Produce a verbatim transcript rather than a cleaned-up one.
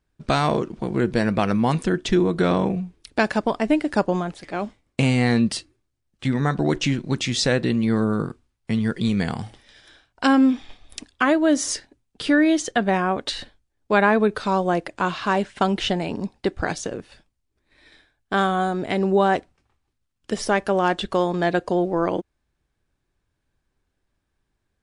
about, what would it have been, about a month or two ago? About a couple, I think a couple months ago. And do you remember what you what you said in your in your email? Um, I was curious about what I would call like a high-functioning depressive, um, and what the psychological medical world